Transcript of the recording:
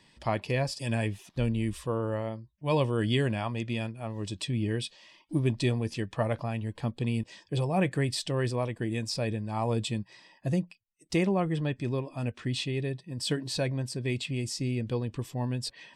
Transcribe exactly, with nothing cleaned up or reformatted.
podcast, and I've known you for uh, well over a year now, maybe on onwards of two years. We've been dealing with your product line, your company, and there's a lot of great stories, a lot of great insight and knowledge. And I think data loggers might be a little unappreciated in certain segments of H V A C and building performance.